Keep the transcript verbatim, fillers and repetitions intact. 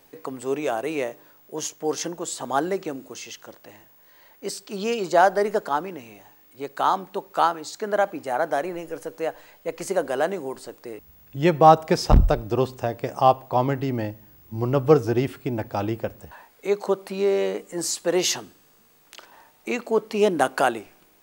कमज़ोरी आ रही है उस पोर्शन को संभालने की हम कोशिश करते हैं। इस ये इजारादारी का काम ही नहीं है, ये काम तो काम इसके अंदर आप इजारादारी नहीं कर सकते या, या किसी का गला नहीं घोट सकते। ये बात किस हद तक दुरुस्त है कि आप कॉमेडी में मुनव्वर ज़रीफ़ की नक्काली करते हैं? एक होती है इंस्पिरेशन, एक होती है नक्काली।